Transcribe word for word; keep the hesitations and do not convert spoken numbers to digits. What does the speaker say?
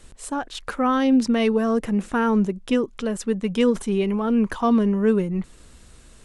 Such crimes may well confound the guiltless with the guilty in one common ruin.